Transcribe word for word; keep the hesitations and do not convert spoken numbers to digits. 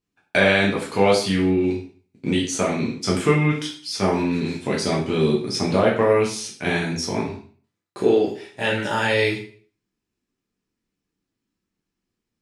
And of course, you need some some food, some, for example, some diapers, and so on. Cool. And I